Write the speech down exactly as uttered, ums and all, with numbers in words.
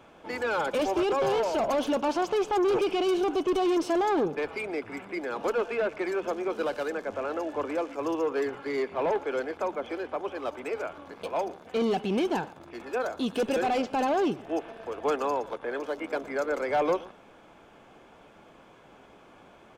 Es cierto eso, ¿os lo pasasteis también que queréis repetir hoy en Salou? De cine, Cristina. Buenos días, queridos amigos de la cadena catalana, un cordial saludo desde Salou, pero en esta ocasión estamos en La Pineda, de Salou. ¿En La Pineda? Sí, señora. ¿Y qué preparáis ¿Sí? para hoy? Uf, pues bueno, pues tenemos aquí cantidad de regalos.